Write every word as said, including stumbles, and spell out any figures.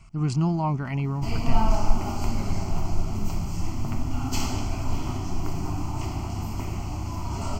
There was no longer any room for doubt.